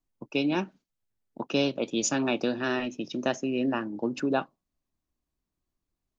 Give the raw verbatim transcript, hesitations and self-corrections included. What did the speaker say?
Ok nhá. Ok, vậy thì sang ngày thứ hai thì chúng ta sẽ đến làng gốm Chu Đậu.